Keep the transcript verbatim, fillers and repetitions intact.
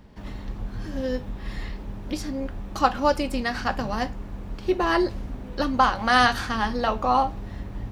คือดิฉันขอโทษจริงๆนะคะแต่ว่าที่บ้านลำบากมากค่ะแล้วก็